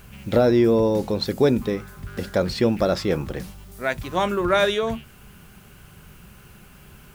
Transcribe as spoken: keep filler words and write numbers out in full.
Radio Consecuente es canción para siempre. Rakidwamlu Radio